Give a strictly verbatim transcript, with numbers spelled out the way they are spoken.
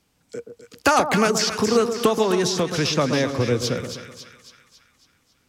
Tak, skrótowo jest to określane jako rezerwa.